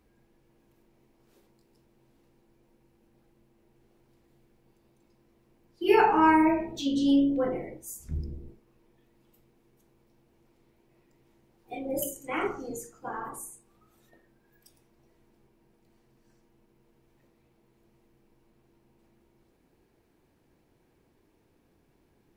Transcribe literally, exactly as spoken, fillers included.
Here are Gigi winners. In Miss Matthews' class,